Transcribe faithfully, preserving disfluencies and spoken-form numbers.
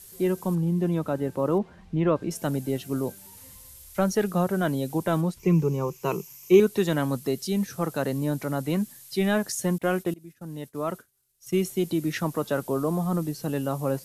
এরকম নিন্দনীয় কাজের পরেও নীরব ইসলামী দেশগুলো। ফ্রান্সের ঘটনা নিয়ে গোটা মুসলিম দুনিয়া উত্তাল। এই উত্তেজনার মধ্যে চীন সরকারের নিয়ন্ত্রণাধীন চীনার সেন্ট্রাল টেলিভিশন নেটওয়ার্ক সিসিটিভি সম্প্রচার করল মহানবী সাল্লাল্লাহু আলাইহি